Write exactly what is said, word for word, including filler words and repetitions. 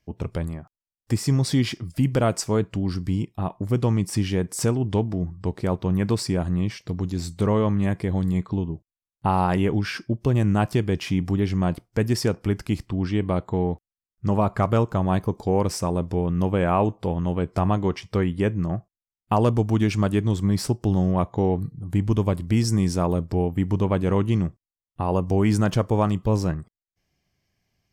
utrpenia. Ty si musíš vybrať svoje túžby a uvedomiť si, že celú dobu, dokiaľ to nedosiahneš, to bude zdrojom nejakého nekľudu. A je už úplne na tebe, či budeš mať päťdesiat plytkých túžieb ako nová kabelka Michael Kors alebo nové auto, nové Tamagotchi, to je jedno. Alebo budeš mať jednu zmysluplnú ako vybudovať biznis alebo vybudovať rodinu. Alebo ísť na čapovaný Plzeň.